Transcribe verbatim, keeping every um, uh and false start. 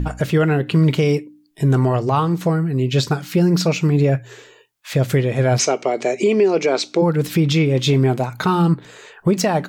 If you want to communicate in the more long form and you're just not feeling social media, feel free to hit us up at that email address, boardwithvg at gmail dot com. We tag